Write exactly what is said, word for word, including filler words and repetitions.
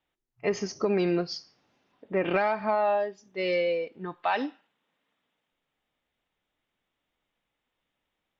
Esos comimos de rajas, de nopal.